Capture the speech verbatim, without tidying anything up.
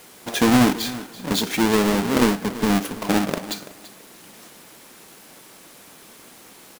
tonight as if you were really preparing for combat.